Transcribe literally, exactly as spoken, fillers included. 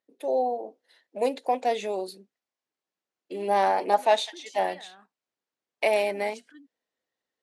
Muito muito contagioso na na faixa de idade. Compartilhar. É, né.